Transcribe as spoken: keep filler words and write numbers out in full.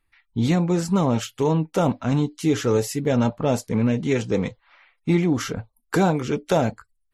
Я бы знала, что он там, а не тешила себя напрасными надеждами. Илюша, как же так?